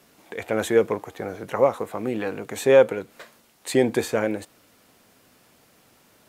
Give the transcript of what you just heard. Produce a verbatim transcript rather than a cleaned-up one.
está en la ciudad por cuestiones de trabajo, de familia, lo que sea, pero siente esa necesidad.